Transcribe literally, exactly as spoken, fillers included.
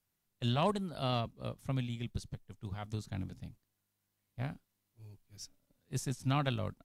allowed in uh, uh, from a legal perspective to have those kind of a thing. Yeah. Okay, sir. It's, it's not allowed.